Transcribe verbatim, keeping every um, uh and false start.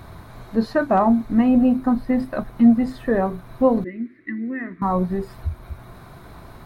The suburb mainly consists of industrial buildings and warehouses.